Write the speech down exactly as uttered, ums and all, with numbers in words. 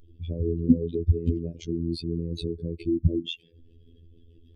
Hole in your L D P, lateral using an air torque key punch.